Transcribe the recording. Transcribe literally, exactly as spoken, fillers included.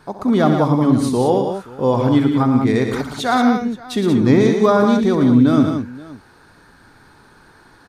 큰 양보하면서 어, 한일 관계에 가장 지금 내관이 되어 있는